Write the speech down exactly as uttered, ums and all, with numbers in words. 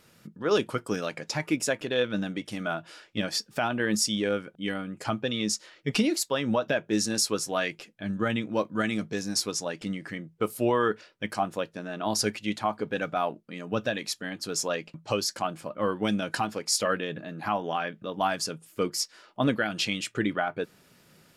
really quickly like a tech executive and then became a, you know, founder and C E O of your own companies. Can you explain what that business was like and running, what running a business was like in Ukraine before the conflict? And then also, could you talk a bit about, you know, what that experience was like post-conflict or when the conflict started and how live the lives of folks on the ground changed pretty rapidly?